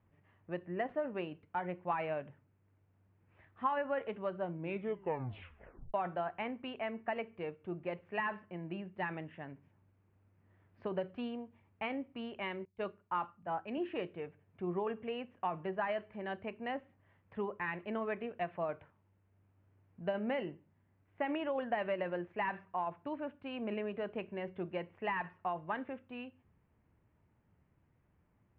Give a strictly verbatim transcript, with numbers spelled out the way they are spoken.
with lesser weight are required. However, it was a major challenge for the N P M collective to get slabs in these dimensions. So the team N P M took up the initiative to roll plates of desired thinner thickness through an innovative effort. The mill semi-rolled the available slabs of two hundred fifty millimeter thickness to get slabs of one hundred fifty